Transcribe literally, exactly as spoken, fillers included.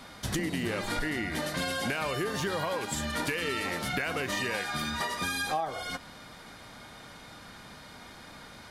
D D F P. Now here's your host, Dave Dameshek. All right.